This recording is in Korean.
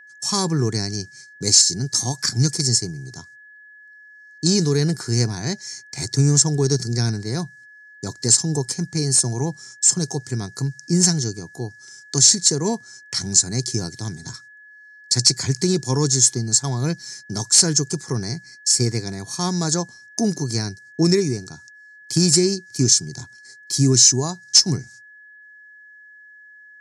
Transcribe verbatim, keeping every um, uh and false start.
화합을 노래하니 메시지는 더 강력해진 셈입니다. 이 노래는 그해 말 대통령 선거에도 등장하는데요. 역대 선거 캠페인송으로 손에 꼽힐 만큼 인상적이었고 또 실제로 당선에 기여하기도 합니다. 자칫 갈등이 벌어질 수도 있는 상황을 넉살 좋게 풀어내 세대 간의 화합마저 꿈꾸게 한 오늘의 유행가 디제이 디오씨입니다. 디오씨와 춤을.